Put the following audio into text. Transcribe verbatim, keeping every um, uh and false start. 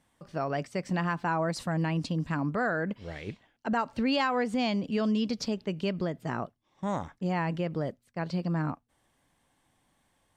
though, like six and a half hours for a nineteen pound bird. Right. About three hours in, you'll need to take the giblets out. Huh. Yeah, giblets. Got to take them out.